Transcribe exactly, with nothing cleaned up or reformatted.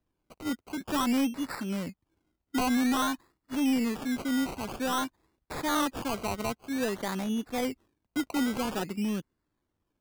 खुरखानाय गिखाङो मानोना जोंनि नसुंसेनि सासेया फिसा फिसा जाग्रा खुलियाव जानायनिफ्राय इक'लि जाजादोंमोन।